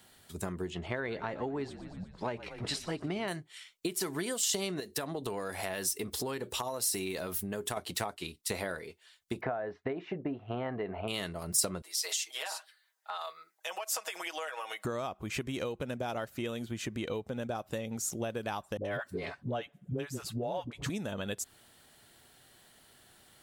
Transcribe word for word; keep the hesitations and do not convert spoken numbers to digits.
with Umbridge and Harry, I always like, I'm just like, man, it's a real shame that Dumbledore has employed a policy of no talkie-talkie to Harry, because they should be hand in hand on some of these issues. Yeah. Um, and what's something we learn when we grow up? We should be open about our feelings. We should be open about things, let it out there. Yeah. Like, there's this wall between them, and it's